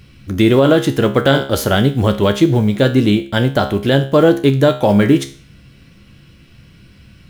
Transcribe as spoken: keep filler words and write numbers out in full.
ग्दिरवाला चित्रपटांत असरानीक म्हत्वाची भुमिका दिली आनी तातूंतल्यान परत एकदा कॉमेडी